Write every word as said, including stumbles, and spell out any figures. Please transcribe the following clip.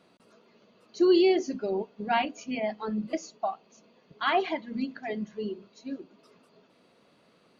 Two years ago, right here on this spot, I had a recurrent dream, too.